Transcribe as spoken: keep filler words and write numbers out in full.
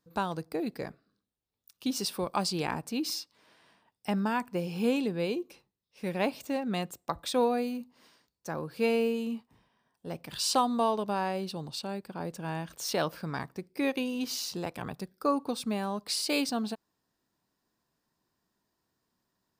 bepaalde keuken. Kies eens voor Aziatisch en maak de hele week gerechten met pak choi, taugeh, lekker sambal erbij, zonder suiker uiteraard, zelfgemaakte curry's, lekker met de kokosmelk, sesamzaad.